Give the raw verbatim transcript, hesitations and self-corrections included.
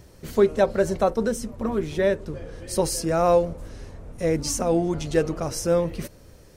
Foi ter apresentado todo esse projeto social, é, de saúde, de educação, que